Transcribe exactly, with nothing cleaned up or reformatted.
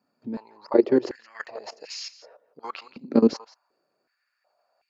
many writers and artists working in both